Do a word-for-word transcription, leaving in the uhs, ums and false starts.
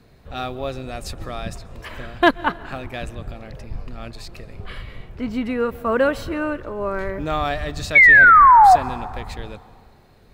I wasn't that surprised with uh, how the guys look on our team. No, I'm just kidding. Did you do a photo shoot or? No, I, I just actually had to send in a picture that